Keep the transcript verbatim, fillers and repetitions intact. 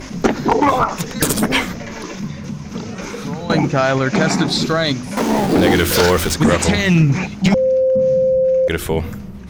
Rolling, Kyler. Test of strength. Negative four if it's grapple. Ten. You Negative four.